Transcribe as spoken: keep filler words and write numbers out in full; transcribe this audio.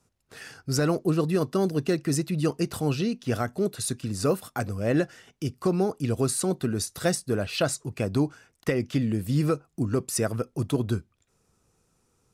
Nous allons aujourd'hui entendre quelques étudiants étrangers qui racontent ce qu'ils offrent à Noël et comment ils ressentent le stress de la chasse aux cadeaux tel qu'ils le vivent ou l'observent autour d'eux.